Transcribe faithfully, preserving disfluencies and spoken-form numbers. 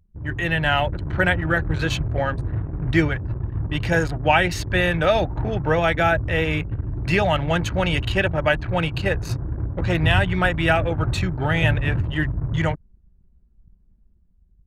your in and out, print out your requisition forms, do it. Because why spend, oh, cool, bro, I got a deal on one twenty a kit if I buy twenty kits. Okay, now you might be out over two grand if you're, you don't